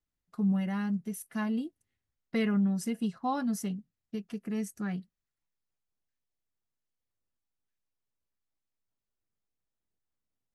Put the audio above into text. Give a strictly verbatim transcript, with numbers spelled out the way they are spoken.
como era antes Cali, pero no se fijó, no sé. ¿Qué, qué crees tú ahí?